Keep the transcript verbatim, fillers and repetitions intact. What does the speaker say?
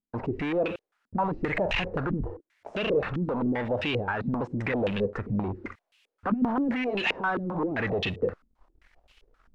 الكثير بعض الشركات حتى بدأت تصرح جزء من موظفيها عشان بس تقلل من التكاليف. طبعا هذه الحالة واردة جدا.